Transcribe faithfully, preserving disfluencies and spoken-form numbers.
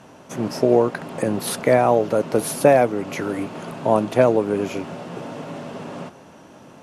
Fork and scowled at the savagery on television.